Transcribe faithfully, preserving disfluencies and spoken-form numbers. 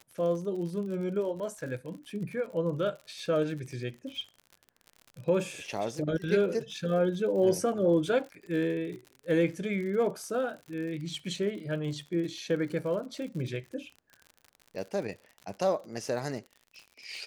fazla uzun ömürlü olmaz telefon. Çünkü onun da şarjı bitecektir. Hoş şarjı, şarjı, şarjı olsa evet. Ne olacak? Ee, elektriği yoksa e, hiçbir şey hani hiçbir şebeke falan çekmeyecektir. Ya tabii. Ya tabii mesela hani